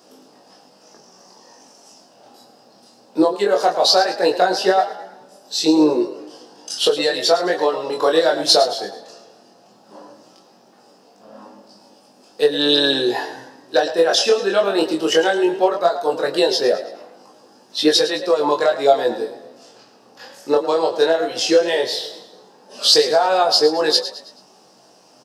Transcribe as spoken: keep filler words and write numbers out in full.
No quiero dejar pasar esta instancia sin solidarizarme con mi colega Luis Arce. El, la alteración del orden institucional no importa contra quién sea, si es electo democráticamente. No podemos tener visiones cegadas según ese